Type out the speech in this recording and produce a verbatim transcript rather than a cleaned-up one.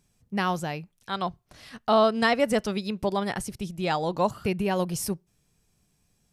Naozaj. Áno. Uh, najviac ja to vidím podľa mňa asi v tých dialogoch. Tie dialógy sú